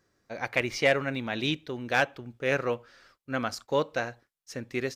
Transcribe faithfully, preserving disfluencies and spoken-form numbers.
acariciar un animalito, un gato, un perro, una mascota, sentir